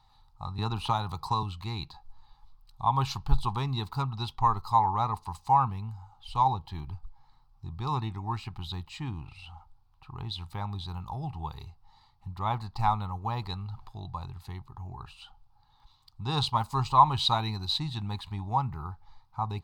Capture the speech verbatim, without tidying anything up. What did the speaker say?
on the other side of a closed gate. Amish from Pennsylvania have come to this part of Colorado for farming, solitude, the ability to worship as they choose, to raise their families in an old way, and drive to town in a wagon pulled by their favorite horse. This, my first Amish sighting of the season, makes me wonder how they